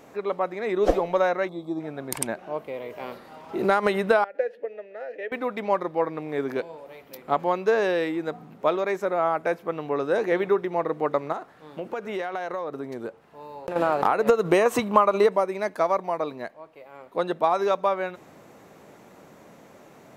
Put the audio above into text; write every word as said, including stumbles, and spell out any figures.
மார்க்கெட்ல பாத்தீங்கன்னா இருபத்தி ஒன்பதாயிரம் ரூபாய்க்கு விக்குதுங்க இந்த மிஷினை. Okay right. நாம இதை அட்டாச் பண்ணோம்னா ஹெவி டியூட்டி மோட்டர் போடணுங்க இதுக்கு. அப்போ வந்து இந்த பல்வரைசர் அட்டாச் பண்ணும் பொழுது ஹெவி டியூட்டி மோட்டர் போட்டோம்னா முப்பத்தி ஏழாயிரம் ரூபா வருதுங்க இது. அடுத்தது பேசிக் மாடல்லையே பாத்தீங்கன்னா கவர் மாடலுங்க. கொஞ்சம் பாதுகாப்பா வேணும்.